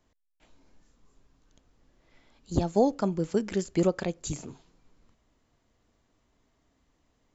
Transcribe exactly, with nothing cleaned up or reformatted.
я волком бы выгрыз бюрократизм